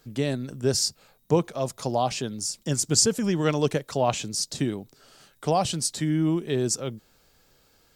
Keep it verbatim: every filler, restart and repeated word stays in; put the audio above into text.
Again, this book of Colossians, and specifically we're going to look at Colossians two. Colossians two is a